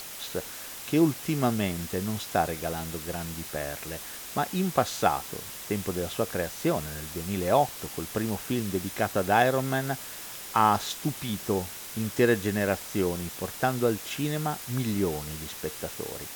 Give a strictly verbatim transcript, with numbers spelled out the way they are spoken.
che ultimamente non sta regalando grandi perle, ma in passato, tempo della sua creazione, nel duemilaotto, col primo film dedicato ad Iron Man, ha stupito intere generazioni, portando al cinema milioni di spettatori.